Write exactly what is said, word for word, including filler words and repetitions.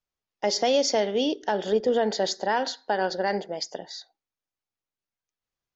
Es feia servir als ritus ancestrals per als Grans Mestres.